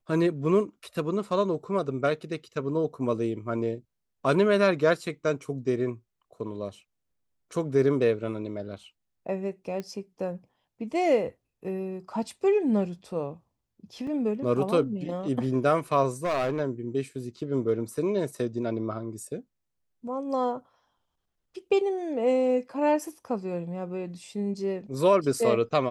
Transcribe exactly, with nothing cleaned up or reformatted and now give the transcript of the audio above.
Hani bunun kitabını falan okumadım. Belki de kitabını okumalıyım. Hani animeler gerçekten çok derin konular. Çok derin bir evren animeler. Evet, gerçekten. Bir de e, kaç bölüm Naruto? iki bin bölüm falan Naruto mı bi- ya? e, binden fazla, aynen bin beş yüz iki bin bölüm. Senin en sevdiğin anime hangisi? Valla bir benim e, kararsız kalıyorum ya böyle düşününce. Zor bir İşte soru. Tamam.